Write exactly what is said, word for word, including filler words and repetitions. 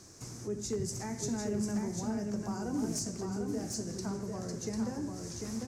which is action item number one at the bottom. We simply move that to the top of our agenda.